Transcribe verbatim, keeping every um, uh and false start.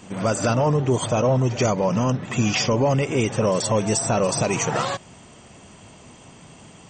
و زنان و دختران و جوانان پیشروان اعتراضهای سراسری شدند.